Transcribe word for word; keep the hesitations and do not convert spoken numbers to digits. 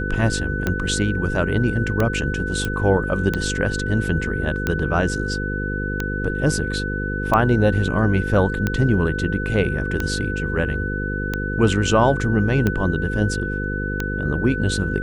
pass him, and proceed without any interruption to the succor of the distressed infantry at the Devizes. But Essex, finding that his army fell continually to decay after the siege of Reading, was resolved to remain upon the defensive, and the weakness of the